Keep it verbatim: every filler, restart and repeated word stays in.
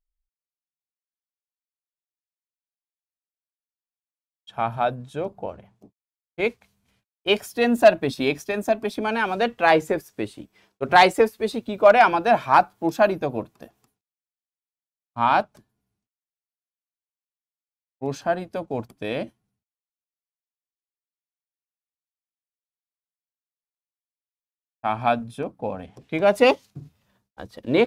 সাহায্য করে, ঠিক। এক্সটেন্সার পেশি, এক্সটেন্সার পেশি মানে আমাদের ট্রাইসেপস পেশি। তো ট্রাইসেপস পেশি কি করে? আমাদের হাত প্রসারিত করতে, হাত প্রসারিত করতে সাহায্য করে, ঠিক আছে। আচ্ছা, নেক্সট